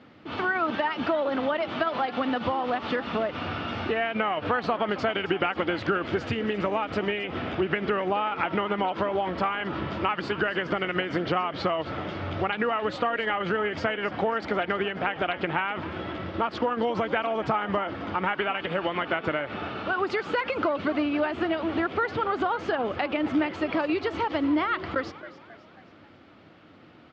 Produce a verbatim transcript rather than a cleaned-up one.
Through that goal and what it felt like when the ball left your foot. Yeah, no, first off, I'm excited to be back with this group. This team means a lot to me. We've been through a lot. I've known them all for a long time. And obviously, Greg has done an amazing job. So when I knew I was starting, I was really excited, of course, because I know the impact that I can have. Not scoring goals like that all the time, but I'm happy that I can hit one like that today. Well, it was your second goal for the U S, and it, your first one was also against Mexico. You just have a knack for